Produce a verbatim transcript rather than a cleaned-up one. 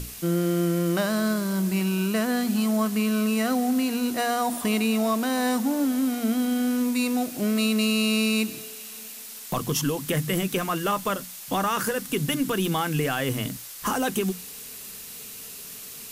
بالله وباليوم الآخر وما هم बिमुमिनीन। और कुछ लोग कहते हैं कि हम अल्लाह पर और आखिरत के दिन पर ईमान ले आए हैं, हालांकि वो